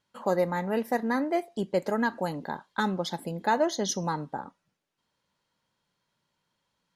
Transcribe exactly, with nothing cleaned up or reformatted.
Hijo de Manuel Fernández y Petrona Cuenca, ambos afincados en Sumampa.